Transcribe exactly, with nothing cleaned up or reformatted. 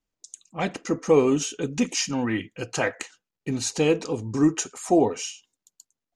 I'd propose a dictionary attack instead of brute force.